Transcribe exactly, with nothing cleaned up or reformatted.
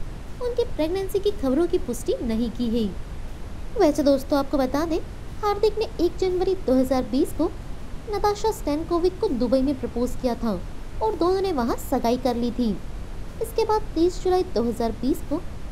उनकी प्रेगनेंसी की खबरों की पुष्टि नहीं की है। वैसे दोस्तों आपको बता दें, हार्दिक ने एक जनवरी दो हज़ार बीस को नताशा स्टैनकोविक को दुबई में प्रपोज किया था और दोनों ने वहां सगाई कर ली थी। इसके बाद तीस जुलाई दो हज़ार बीस को